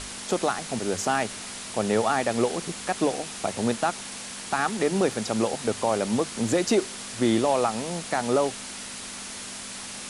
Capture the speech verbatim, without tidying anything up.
chốt lãi không phải rửa sai. Còn nếu ai đang lỗ thì cắt lỗ phải có nguyên tắc. tám đến mười phần trăm lỗ được coi là mức dễ chịu vì lo lắng càng lâu